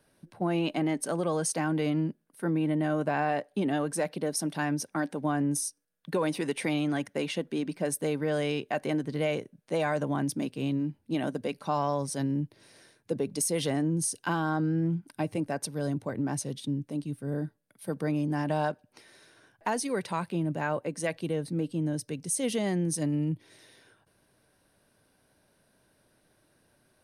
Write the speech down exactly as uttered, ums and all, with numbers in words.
point, and it's a little astounding for me to know that, you know, executives sometimes aren't the ones going through the training like they should be, because they really, at the end of the day, they are the ones making, you know, the big calls and the big decisions. Um, I think that's a really important message, and thank you for for bringing that up. As you were talking about executives making those big decisions, and